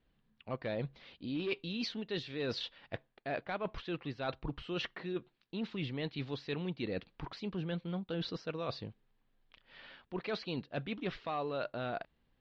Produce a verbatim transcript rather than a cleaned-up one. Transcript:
Ok? E, e isso muitas vezes acaba por ser utilizado por pessoas que, infelizmente, e vou ser muito direto, porque simplesmente não têm o sacerdócio. Porque é o seguinte, a Bíblia fala... Uh,